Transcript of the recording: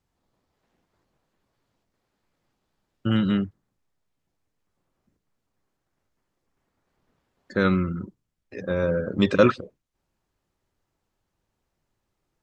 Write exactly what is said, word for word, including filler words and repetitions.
امم كام؟ آه مية ألف.